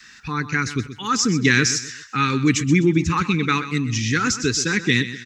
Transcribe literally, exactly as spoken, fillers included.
podcast with awesome guests, uh, which we will be talking about in just a second.